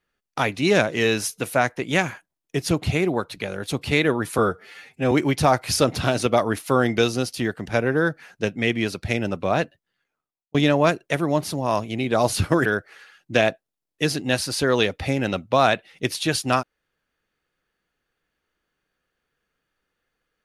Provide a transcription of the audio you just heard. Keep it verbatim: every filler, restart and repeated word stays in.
idea is the fact that, yeah, it's okay to work together. It's okay to refer. You know, we, we talk sometimes about referring business to your competitor that maybe is a pain in the butt. Well, you know what? Every once in a while, you need to also refer that isn't necessarily a pain in the butt. It's just not